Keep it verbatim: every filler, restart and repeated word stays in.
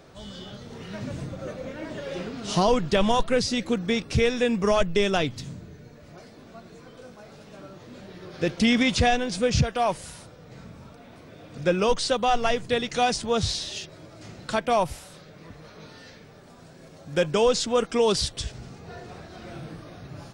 How democracy could be killed in broad daylight. The T V channels were shut off. The Lok Sabha live telecast was cut off. The doors were closed.